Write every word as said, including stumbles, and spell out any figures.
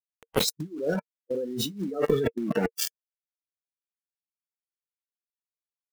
escriure, per a llegir i altres activitats.